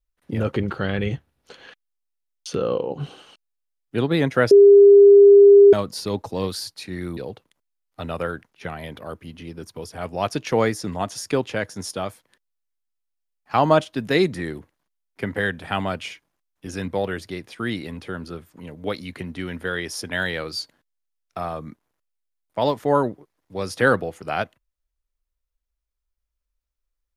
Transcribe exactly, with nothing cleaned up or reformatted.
yeah. nook and cranny. So it'll be interesting. Out so close to Guild, another giant R P G that's supposed to have lots of choice and lots of skill checks and stuff. How much did they do compared to how much is in Baldur's Gate three in terms of, you know, what you can do in various scenarios? Um, Fallout four was terrible for that.